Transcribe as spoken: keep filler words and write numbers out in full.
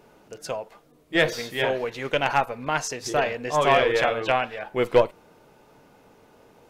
the top. Yes, moving yeah. forward, you're going to have a massive say yeah. in this oh, title yeah, yeah. challenge, aren't you? We've got